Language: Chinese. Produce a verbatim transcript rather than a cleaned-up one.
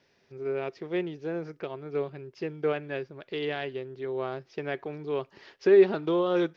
是啊，除非你真的是搞那种很尖端的什么 A I 研究啊，现在工作，所以很多